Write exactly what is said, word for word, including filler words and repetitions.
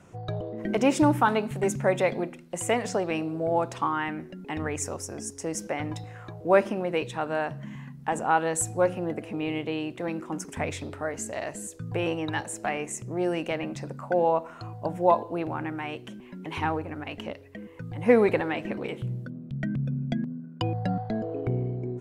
Additional funding for this project would essentially be more time and resources to spend working with each other as artists, working with the community, doing consultation process, being in that space, really getting to the core of what we want to make and how we're going to make it and who we're going to make it with.